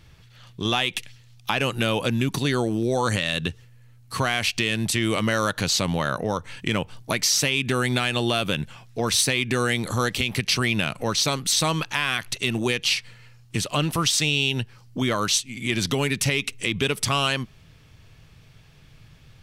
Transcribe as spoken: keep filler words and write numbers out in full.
like, I don't know, a nuclear warhead crashed into America somewhere, or, you know, like say during nine eleven, or say during Hurricane Katrina, or some some act in which is unforeseen. We are, it is going to take a bit of time.